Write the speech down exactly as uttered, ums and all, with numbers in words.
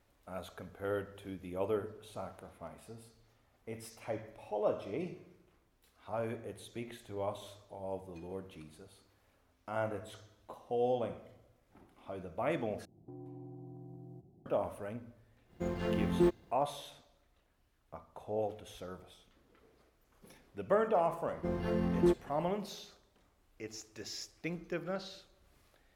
as compared to the other sacrifices. Its typology, how it speaks to us of the Lord Jesus, and its calling, how the Bible offering gives us a call to service. The burnt offering, its prominence, its distinctiveness,